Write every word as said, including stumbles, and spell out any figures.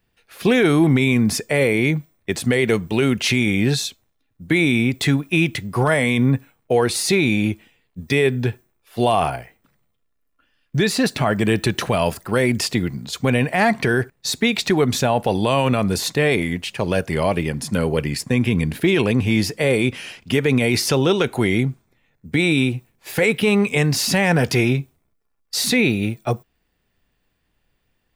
Flue means A, it's made of blue cheese, B, to eat grain, or C, did fly. This is targeted to twelfth grade students when an actor speaks to himself alone on the stage to let the audience know what he's thinking and feeling. He's A, giving a soliloquy, B, faking insanity, C, a